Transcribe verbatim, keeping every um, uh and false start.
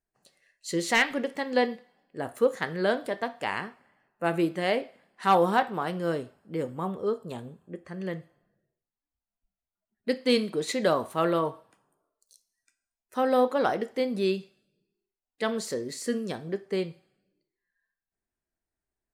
Sự sáng của Đức Thánh Linh là phước hạnh lớn cho tất cả, và vì thế hầu hết mọi người đều mong ước nhận Đức Thánh Linh. Đức tin của sứ đồ Phao-lô. Phao-lô có loại đức tin gì? Trong sự xưng nhận đức tin,